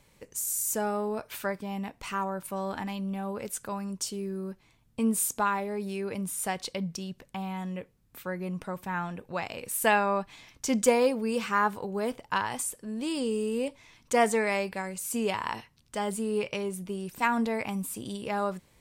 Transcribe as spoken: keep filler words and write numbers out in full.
so freaking powerful, and I know it's going to inspire you in such a deep and friggin' profound way. So today we have with us the Desiree Garcia. Desi is the founder and C E O of